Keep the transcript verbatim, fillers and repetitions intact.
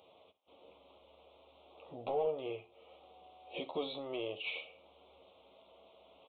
Бонни и Кузьмич.